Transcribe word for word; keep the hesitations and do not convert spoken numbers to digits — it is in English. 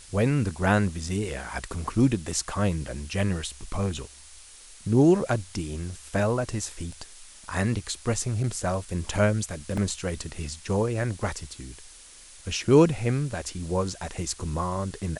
When the Grand Vizier had concluded this kind and generous proposal, Nur ad-Din fell at his feet, and expressing himself in terms that demonstrated his joy and gratitude, assured him that he was at his command in